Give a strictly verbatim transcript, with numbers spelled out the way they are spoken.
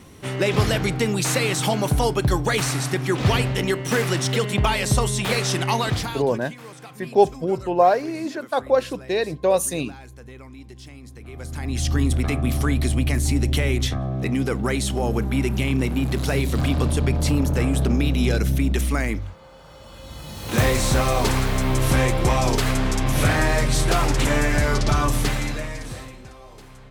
Label everything we say as homophobic or racist. If you're white, then you're privileged, guilty by association. All our childhood né? Ficou puto lá e já tacou a chuteira. Então, assim... They gave us tiny screens, we think we free cause we can't see the cage. They knew that race war would be the game they need to play. For people to big teams, they use the media to feed the flame. They so fake woke, facts don't care about